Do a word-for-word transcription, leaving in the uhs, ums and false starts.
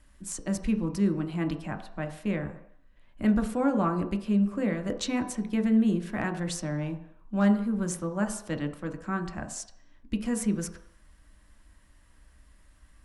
as people do when handicapped by fear. And before long it became clear that chance had given me for adversary one who was the less fitted for the contest, because he was